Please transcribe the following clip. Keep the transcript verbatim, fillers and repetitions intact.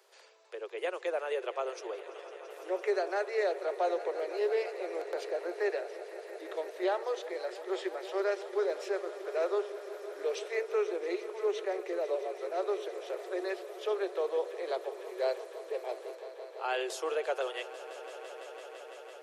Pero que ya no queda nadie atrapado en su vehículo. No queda nadie atrapado por la nieve en nuestras carreteras y confiamos que en las próximas horas puedan ser recuperados los cientos de vehículos que han quedado abandonados en los arcenes, sobre todo en la Comunidad de Madrid. Al sur de Cataluña.